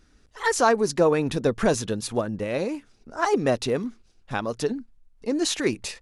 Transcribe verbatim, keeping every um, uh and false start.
As I was going to the president's one day, I met him, Hamilton, in the street.